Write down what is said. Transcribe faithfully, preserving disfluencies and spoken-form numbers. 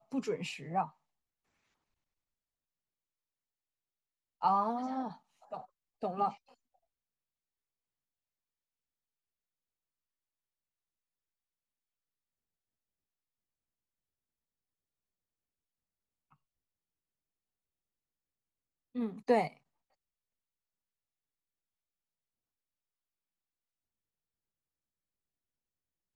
不准时啊。哦，懂懂了。嗯，对。